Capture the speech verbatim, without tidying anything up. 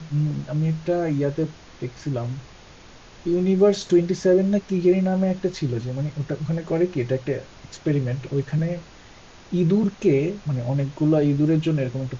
আমি একটা ইয়াতে দেখছিলাম, ইউনিভার্স টোয়েন্টি সেভেন না কি জানি নামে একটা ছিল, যে মানে ওটা ওখানে করে কি, এটা একটা এক্সপেরিমেন্ট। ওইখানে ইঁদুরকে মানে অনেকগুলো ইঁদুরের জন্য এরকম একটা